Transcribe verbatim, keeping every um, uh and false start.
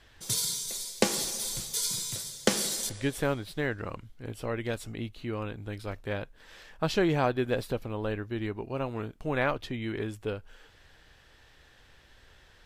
Good sounding snare drum. It's already got some E Q on it and things like that. I'll show you how I did that stuff in a later video, but what I want to point out to you is the